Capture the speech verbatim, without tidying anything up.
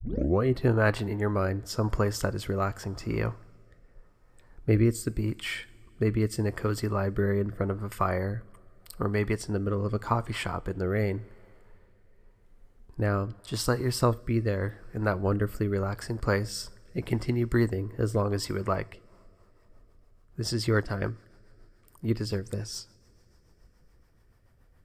I want you to imagine in your mind some place that is relaxing to you. Maybe it's the beach, maybe it's in a cozy library in front of a fire, or maybe it's in the middle of a coffee shop in the rain. Now, just let yourself be there in that wonderfully relaxing place and continue breathing as long as you would like. This is your time. You deserve this.